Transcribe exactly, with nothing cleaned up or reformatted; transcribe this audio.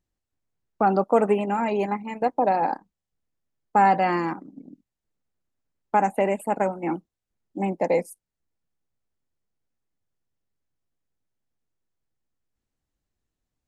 Cuando coordino ahí en la agenda para, para, para hacer esa reunión. Me interesa.